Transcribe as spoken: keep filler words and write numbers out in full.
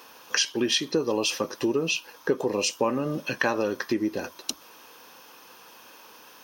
explícita de les factures que corresponen a cada activitat.